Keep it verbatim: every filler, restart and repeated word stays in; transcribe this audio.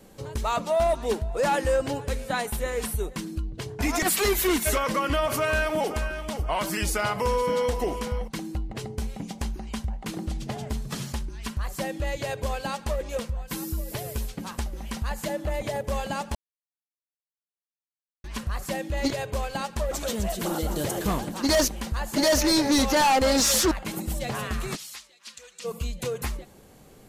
Babobo, oya le mú ẹja ìṣe èso. D J Slim Fit. Sọ̀gàn náà fẹ́ wò, ọ́fíìsì àbókò. Àṣẹmẹyẹ bọ̀lá kò ní o. Àṣẹmẹyẹ bọ̀lá kò. Àṣẹmẹyẹ bọ̀lá kò ní o. D J Slim Fit ẹ̀ ní sùn. Jojo kí jojo.